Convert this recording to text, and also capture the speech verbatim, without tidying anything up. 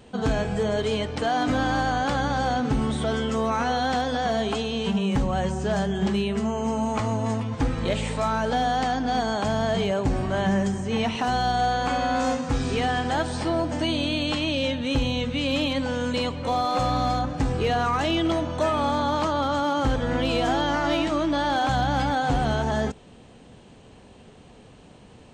بدر تمام صلوا عليه وسلموا يشفع لنا يوم الزحام يا نفس طيبي باللقاء يا عين قاري أعينا